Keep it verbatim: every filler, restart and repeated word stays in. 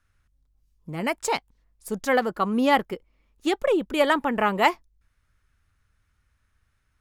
நெனச்சேன், சுற்றளவு கம்மியா இருக்கு, எப்படி இப்படி எல்லாம் பண்றாங்க?